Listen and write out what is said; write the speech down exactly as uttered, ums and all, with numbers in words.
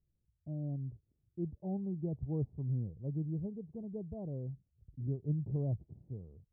and it only gets worse from here. Like, if you think it's going to get better, you're incorrect, sir.